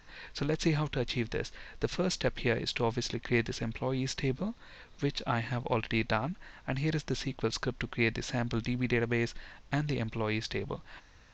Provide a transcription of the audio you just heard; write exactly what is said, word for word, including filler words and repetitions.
So let's see how to achieve this. The first step here is to obviously create this employees table, which I have already done, and here is the S Q L script to create the sample D B database and the employees table.